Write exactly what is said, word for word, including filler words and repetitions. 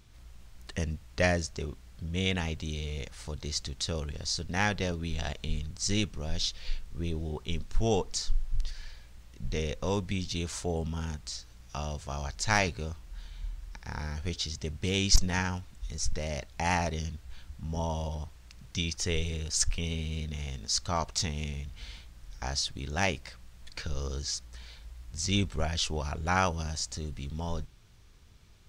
and that's the main idea for this tutorial. So now that we are in ZBrush, we will import the O B J format of our tiger, uh, which is the base now, instead adding more detail, skin and sculpting as we like, because ZBrush will allow us to be more